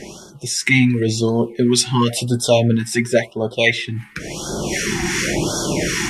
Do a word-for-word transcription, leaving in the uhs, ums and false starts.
the skiing resort, it was hard to determine its exact location.